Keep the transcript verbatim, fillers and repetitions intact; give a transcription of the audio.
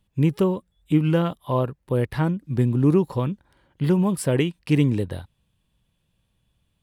ᱱᱤᱛᱚᱜ ᱤᱣᱞᱟ ᱟᱨ ᱯᱟᱭᱴᱷᱟᱱ ᱵᱮᱝᱜᱟᱞᱩᱨᱩ ᱠᱷᱚᱱ ᱞᱩᱢᱟᱝ ᱥᱟᱹᱲᱤᱭ ᱠᱤᱨᱤᱧ ᱞᱮᱫᱟ ᱾